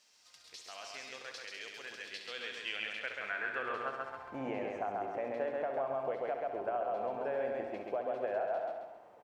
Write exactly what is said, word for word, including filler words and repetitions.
Estaba siendo requerido por el delito de lesiones personales dolosas y en San Vicente del Caguán fue capturado un hombre de veinticinco años de edad